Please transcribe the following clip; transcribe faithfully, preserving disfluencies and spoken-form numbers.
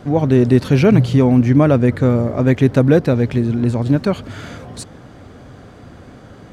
Voir des, des très jeunes qui ont du mal avec, euh, avec les tablettes et avec les, les ordinateurs.